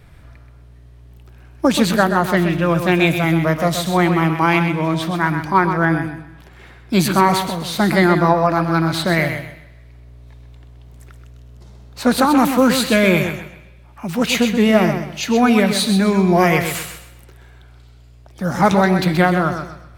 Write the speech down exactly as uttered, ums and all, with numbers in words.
Which has got nothing to do with anything, but that's the way my mind goes when I'm pondering these Gospels, thinking about what I'm going to say. So it's on the first day of what should be a joyous new life. They're huddling together